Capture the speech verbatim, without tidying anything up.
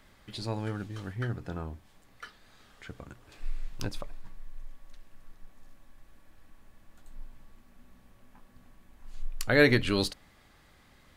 reaches all the way over to be over here, but then I'll trip on it. That's fine. I gotta get Jules.